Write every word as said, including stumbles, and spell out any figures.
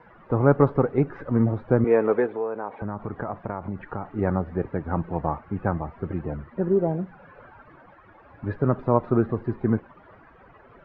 Tohle je Prostor X a mým hostem je nově zvolená senátorka a právnička Jana Zwiertek-Hamplová. Vítám vás, dobrý den. Dobrý den. Vy jste napsala v souvislosti s těmi